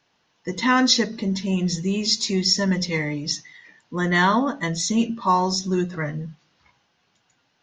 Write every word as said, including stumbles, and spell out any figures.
The township contains these two cemeteries: Linnell and Saint Paul's Lutheran.